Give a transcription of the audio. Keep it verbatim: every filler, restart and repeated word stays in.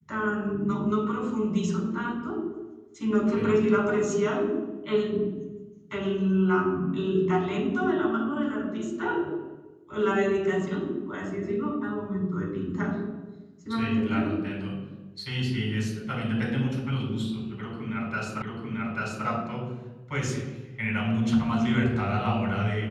tan, no, no profundizo tanto, sino que Okey. prefiero apreciar el el la el talento de la mano del artista, o la dedicación, por así decirlo, al momento de pintar, ¿sí me hago Sí, entender? claro, entiendo. Sí, sí, es también depende mucho de los gustos. Yo creo que un arte abstracto, pues, genera mucha más libertad a la hora de